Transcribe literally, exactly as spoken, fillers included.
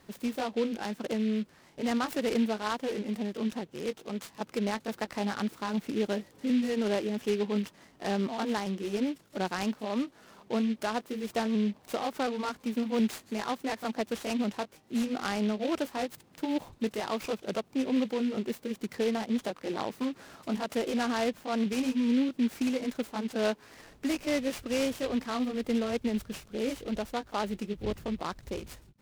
dass dieser Hund einfach in, in der Masse der Inserate im Internet untergeht und habe gemerkt, dass gar keine Anfragen für ihre Hündin oder ihren Pflegehund ähm, online gehen oder reinkommen. Und da hat sie sich dann zur Aufgabe gemacht, diesem Hund mehr Aufmerksamkeit zu schenken und hat ihm ein rotes Halstuch mit der Aufschrift Adopt Me umgebunden und ist durch die Kölner Innenstadt gelaufen und hatte innerhalb von wenigen Minuten viele interessante Blicke, Gespräche und kam so mit den Leuten ins Gespräch. Und das war quasi die Geburt von Bark Tate.